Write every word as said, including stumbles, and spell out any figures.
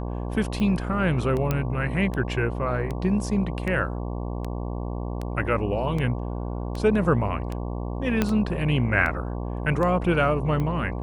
Fifteen times I wanted my handkerchief. I didn't seem to care. I got along and said never mind, it isn't any matter, and dropped it out of my mind.